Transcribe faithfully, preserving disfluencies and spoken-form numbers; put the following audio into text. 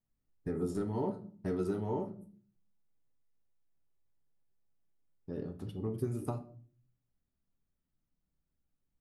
هيبقى زي ما هو هيبقى زي ما هو. يعني انت مش المفروض بتنزل تحت؟